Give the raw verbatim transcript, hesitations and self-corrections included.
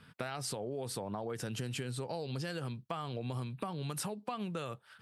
大家手握手，然后围成圈圈说：“哦，我们现在就很棒，我们很棒，我们超棒的。”